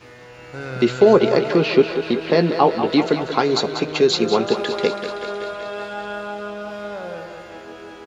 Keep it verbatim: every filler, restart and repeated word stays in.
Before the actual shoot, he planned out the different kinds of pictures he wanted to take.